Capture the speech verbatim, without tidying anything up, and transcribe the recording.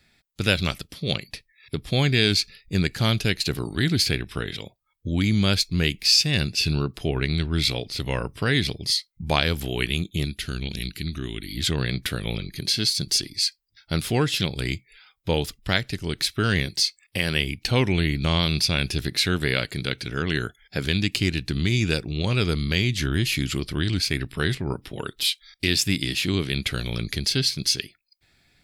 But that's not the point. The point is, in the context of a real estate appraisal, we must make sense in reporting the results of our appraisals by avoiding internal incongruities or internal inconsistencies. Unfortunately, both practical experience and a totally non-scientific survey I conducted earlier have indicated to me that one of the major issues with real estate appraisal reports is the issue of internal inconsistency.